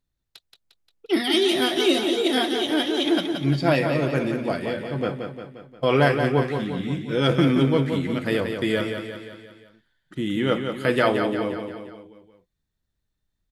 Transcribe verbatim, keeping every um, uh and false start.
ไม่ใช่เออแผ่นดินไหวอะก็แบบตอนแรกนึกว่าผีเออนึกว่าผีมาเขย่าเตียงผีแบบเขย่า